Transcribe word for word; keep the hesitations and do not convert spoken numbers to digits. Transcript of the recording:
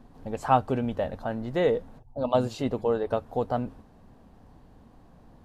なんかサークルみたいな感じで、なんか貧しいところで学校た